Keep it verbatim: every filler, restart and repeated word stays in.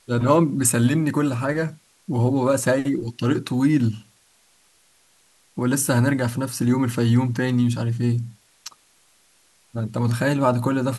يعني هو مسلمني كل حاجة، وهو بقى سايق والطريق طويل، ولسه هنرجع في نفس اليوم الفيوم تاني، مش عارف ايه. انت متخيل بعد كل ده